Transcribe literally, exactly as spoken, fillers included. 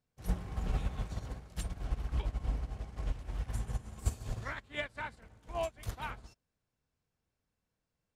Raki assassin, closing fast!